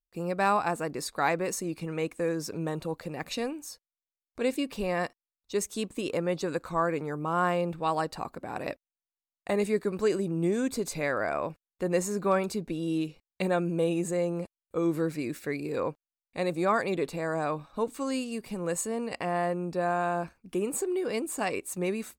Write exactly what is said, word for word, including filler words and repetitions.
talking about as I describe it so you can make those mental connections. But if you can't, just keep the image of the card in your mind while I talk about it. And if you're completely new to tarot, then this is going to be an amazing overview for you. And if you aren't new to tarot, hopefully you can listen and uh, gain some new insights, maybe f-